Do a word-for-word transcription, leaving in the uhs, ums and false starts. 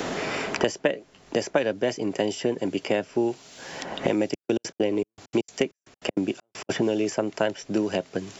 Despite, despite the best intention and be careful and meticulous planning, mistakes can be unfortunately sometimes do happen.